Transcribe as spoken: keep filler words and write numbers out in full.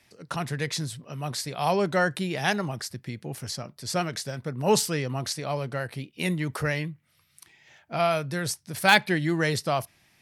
contradictions amongst the oligarchy and amongst the people for some, to some extent, but mostly amongst the oligarchy in Ukraine. Uh, there's the factor you raised off